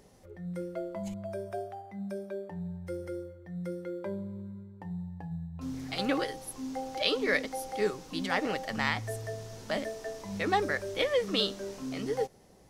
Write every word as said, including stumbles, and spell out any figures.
I know it's dangerous to be driving with a mask, but remember, this is me, and this is